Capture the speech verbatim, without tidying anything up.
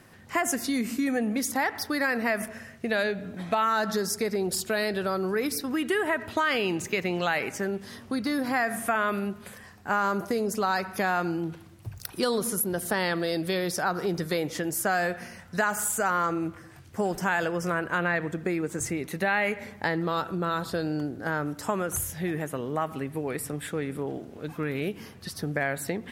Has a few human mishaps. We don't have, you know, barges getting stranded on reefs, but we do have planes getting late, and we do have um, um, things like um, illnesses in the family and various other interventions. So thus um, Paul Taylor was un- unable to be with us here today, and Ma- Martin um, Thomas, who has a lovely voice, I'm sure you will agree, just to embarrass him.